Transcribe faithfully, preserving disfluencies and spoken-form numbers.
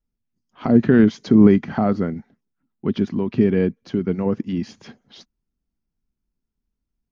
Hikers to Lake Hassan, which is located to the northeast.